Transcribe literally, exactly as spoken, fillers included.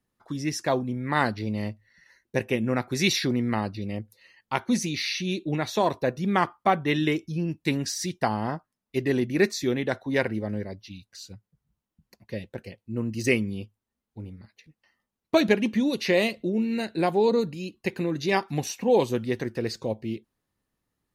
acquisisca un'immagine, perché non acquisisci un'immagine, acquisisci una sorta di mappa delle intensità e delle direzioni da cui arrivano i raggi X. Ok? Perché non disegni un'immagine. Poi per di più c'è un lavoro di tecnologia mostruoso dietro i telescopi.